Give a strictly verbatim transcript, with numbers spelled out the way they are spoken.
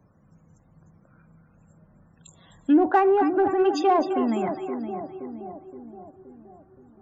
Ну, конечно, замечательная.